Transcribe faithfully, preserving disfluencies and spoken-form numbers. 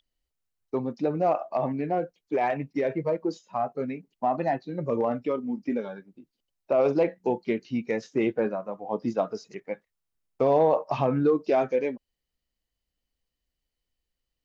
तो मतलब ना हमने ना प्लान किया कि भाई कुछ था तो नहीं वहां पे, एक्चुअली ना भगवान की और मूर्ति लगा रखी थी। तो आई वाज लाइक ओके ठीक है, सेफ है, ज्यादा बहुत ही ज्यादा सेफ है। तो हम लोग क्या करें,